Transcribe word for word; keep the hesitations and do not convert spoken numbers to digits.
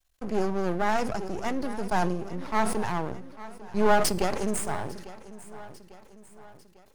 automobile will arrive at the end of the valley in half an hour. You are to get inside.